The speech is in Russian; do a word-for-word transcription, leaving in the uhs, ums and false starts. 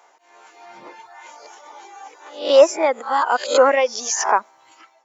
песня два актера диско